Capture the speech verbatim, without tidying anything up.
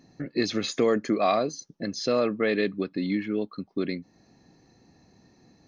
is restored to Oz and celebrated with the usual concluding